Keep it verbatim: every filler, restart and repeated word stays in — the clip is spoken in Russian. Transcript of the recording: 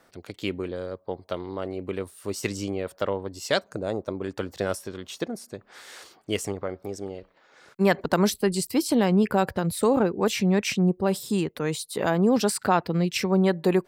там какие были, помню, там они были в середине второго десятка, да, они там были то ли тринадцатые, то ли четырнадцатые, если мне память не изменяет. Нет, потому что действительно они как танцоры очень-очень неплохие. То есть они уже скатаны, чего нет далеко